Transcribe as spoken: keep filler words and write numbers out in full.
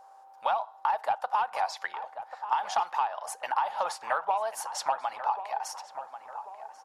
Well, I've got the podcast for you. I'm Sean Piles, and I host NerdWallet's Smart Money Podcast.